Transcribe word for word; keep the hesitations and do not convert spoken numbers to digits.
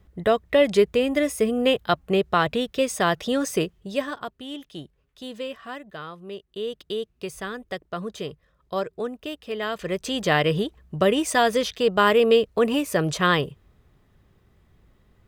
Doctor Jitendra Singh ने अपने party के साथियों से यह अपील की कि वे हर गाँव में एक एक किसान तक पहुँचें और उनके खिलाफ रची जा रही बड़ी साजिश के बारे में उन्हें समझाएं।